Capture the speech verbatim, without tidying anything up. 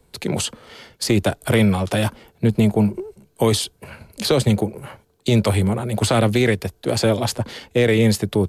tutkimus siitä rinnalta. Ja nyt niin kuin olisi, se olisi niin kuin intohimona niin kuin saada viritettyä sellaista eri instituutioita